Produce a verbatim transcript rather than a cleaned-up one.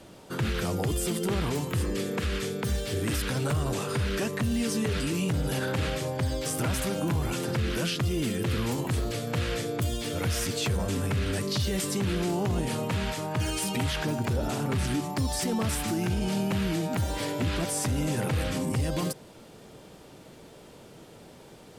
Колодцев дворов весь в каналах, как лезвие длинных. Здравствуй, город дождей и ветров, рассеченный на части невою. Спишь, когда разведут все мосты, и под северным небом